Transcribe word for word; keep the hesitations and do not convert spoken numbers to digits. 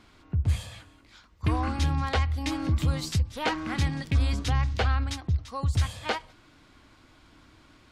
Growing in my lacking in the twisted cap, and in the tears back, climbing up the coast like that.